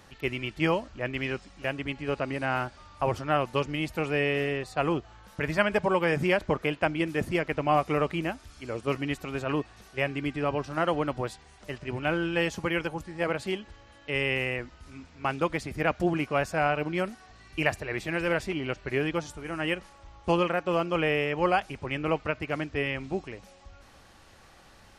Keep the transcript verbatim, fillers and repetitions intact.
y que dimitió. Le han dimitido, le han dimitido también a, a Bolsonaro dos ministros de salud, precisamente por lo que decías, porque él también decía que tomaba cloroquina y los dos ministros de salud le han dimitido a Bolsonaro. Bueno, pues el Tribunal Superior de Justicia de Brasil eh, mandó que se hiciera público a esa reunión y las televisiones de Brasil y los periódicos estuvieron ayer todo el rato dándole bola y poniéndolo prácticamente en bucle.